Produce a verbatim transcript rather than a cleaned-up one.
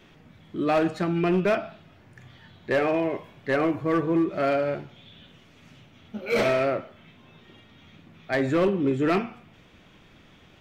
লাল চাম্বাণ্ডা, তেওঁৰ তেওঁৰ ঘৰ হ'ল আইজল, মিজোৰাম।